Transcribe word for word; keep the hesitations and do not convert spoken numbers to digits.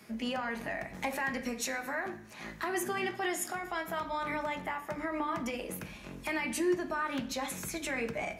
Bea Arthur. I found a picture of her. I was going to put a scarf ensemble on her like that from her mod days, and I drew the body just to drape it.